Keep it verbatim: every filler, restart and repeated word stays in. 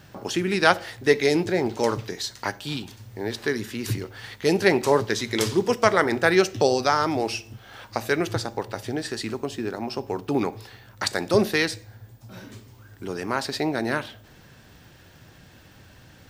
Posibilidad de que entre en Cortes, aquí, en este edificio, que entre en Cortes y que los grupos parlamentarios podamos hacer nuestras aportaciones si así lo consideramos oportuno. Hasta entonces, lo demás es engañar.